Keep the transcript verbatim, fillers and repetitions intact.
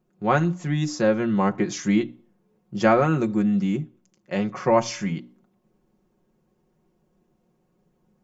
one three seven Market Street, Jalan Legundi and Cross Street